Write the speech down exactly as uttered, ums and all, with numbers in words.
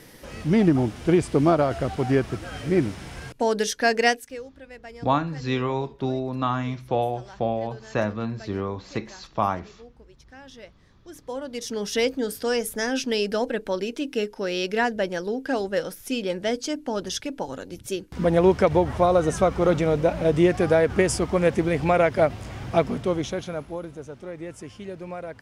Minimum tristo maraka po djetetu. Minimum. Podrška gradske uprave Banja Luka one zero two nine four four seven zero six five. Kaže, uz porodičnu šetnju stoje snažne i dobre politike koje je grad Banja Luka uveo s ciljem veće podrške porodici. Banja Luka, Bogu hvala, za svako rođeno dijete daje petsto konvertibilnih maraka. Ako je to višečlana porodica sa troje djece, hiljadu maraka.